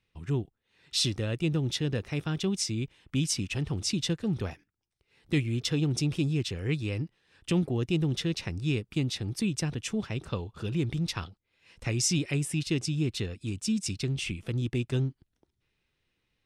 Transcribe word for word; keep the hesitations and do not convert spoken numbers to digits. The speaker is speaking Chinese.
导入，使得电动车的开发周期比起传统汽车更短。对于车用晶片业者而言，中国电动车产业变成最佳的出海口和练兵场，台系 I C 设计业者也积极争取分一杯羹。